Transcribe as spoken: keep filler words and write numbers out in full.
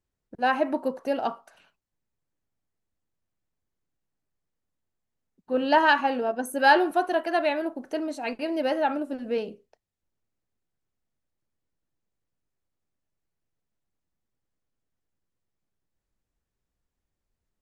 لا، احب كوكتيل اكتر. كلها حلوة، بس بقالهم فترة كده بيعملوا كوكتيل مش عاجبني، بقيت اعمله في البيت.